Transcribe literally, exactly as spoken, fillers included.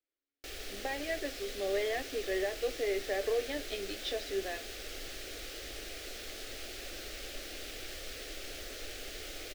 Varias de sus novelas y relatos se desarrollan en dicha ciudad.